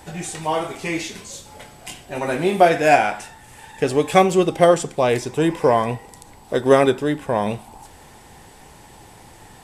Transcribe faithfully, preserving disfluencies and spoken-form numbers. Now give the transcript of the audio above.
to do some modifications. And what I mean by that, because what comes with the power supply is a three prong, a grounded three prong.